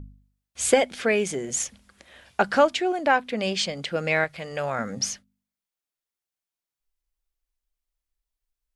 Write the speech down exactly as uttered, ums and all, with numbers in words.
Set phrases. A cultural indoctrination to American norms.